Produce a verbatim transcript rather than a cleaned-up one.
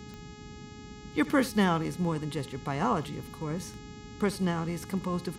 Your personality is more than just your biology, of course. Personality is composed of